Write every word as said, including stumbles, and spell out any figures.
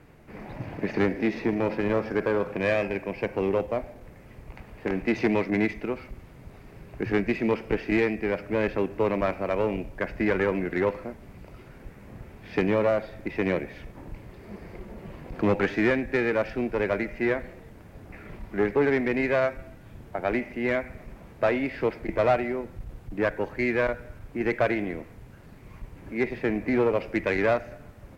Excelentísimo señor secretario general del Consejo de Europa, excelentísimos ministros, excelentísimos presidentes de las comunidades autónomas de Aragón, Castilla, León y Rioja, señoras y señores. Como presidente de la Xunta de Galicia, les doy la bienvenida a Galicia, país hospitalario, de acogida y de cariño. Y ese sentido de la hospitalidad